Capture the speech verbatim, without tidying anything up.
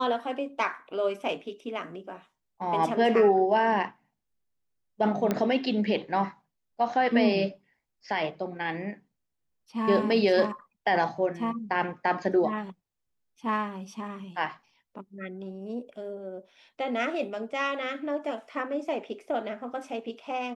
แล้วค่อยไปตักโรยใส่พริกทีหลังดีกว่าอ๋อเป็นเพื่อดูช้ว่า บางคนเขาไม่กินเผ็ดเนาะก็ค่อยๆอืไปมใส่ตรงนั้นใช่เยอะไม่เยอะใช่แต่ละคนใช่ตามตามสะดวกใช่ใช่ใช่ค่ะประมาณนี้เออแต่นะเห็นบางเจ้านะนอกจากถ้าไม่ใส่พริกสดนะเขาก็ใช้พริกแห้ง